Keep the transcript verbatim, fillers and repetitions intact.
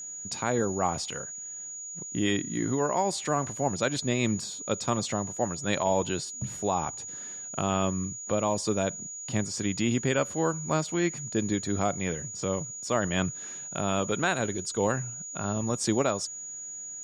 entire roster, you, you, who are all strong performers. I just named a ton of strong performers, and they all just flopped. Um, but also that Kansas City D he paid up for last week didn't do too hot neither. So sorry, man. Uh, but Matt had a good score. Um, let's see what else.